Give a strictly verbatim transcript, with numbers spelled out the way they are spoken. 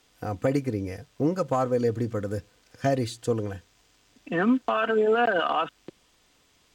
படிக்கிறீங்க. உங்கள் பார்வையில் எப்படிப்படுது? ஹாரிஸ் சொல்லுங்களேன். என் பார்வையில்